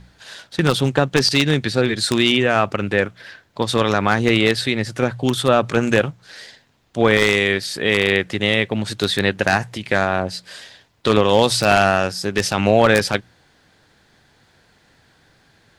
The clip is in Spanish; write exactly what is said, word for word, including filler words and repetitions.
Sí, no, es un campesino y empieza a vivir su vida, a aprender cosas sobre la magia y eso, y en ese transcurso de aprender, pues eh, tiene como situaciones drásticas, dolorosas, desamores,